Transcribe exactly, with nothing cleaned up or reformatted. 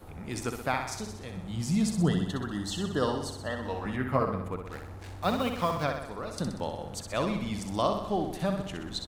is the fastest and easiest way to reduce your bills and lower your carbon footprint. Unlike compact fluorescent bulbs, L E Ds love cold temperatures